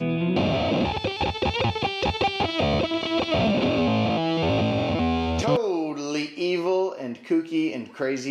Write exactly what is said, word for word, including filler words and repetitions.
Totally evil and kooky and crazy.